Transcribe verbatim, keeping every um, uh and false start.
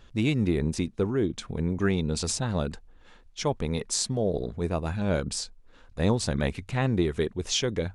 The Indians eat the root when green as a salad, chopping it small with other herbs. They also make a candy of it with sugar.